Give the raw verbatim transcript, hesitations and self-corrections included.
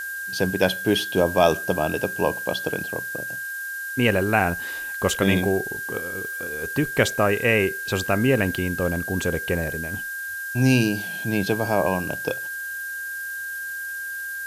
sen pitäisi pystyä välttämään niitä blockbusterin droppeja. Mielellään, koska niin. Niin kuin, tykkäs tai ei, se on sitä mielenkiintoinen, kun se ei ole geneerinen. Niin, niin se vähän on, että